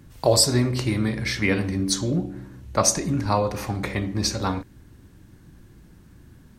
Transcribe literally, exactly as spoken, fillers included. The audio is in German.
Außerdem käme erschwerend hinzu, dass der Inhaber davon Kenntnis erlangt.